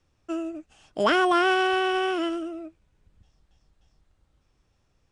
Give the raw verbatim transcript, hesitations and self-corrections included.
La la.